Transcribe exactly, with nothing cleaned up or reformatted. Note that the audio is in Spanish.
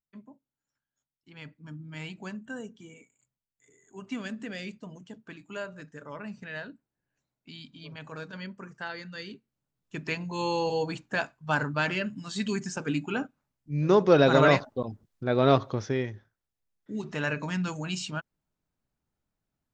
tiempo y me, me- me di cuenta de que eh, últimamente me he visto muchas películas de terror en general y, y me acordé también porque estaba viendo ahí que tengo vista Barbarian. No sé si tuviste esa película, No, pero la Barbarian. conozco. La conozco, sí. Uh, te la recomiendo, es buenísima.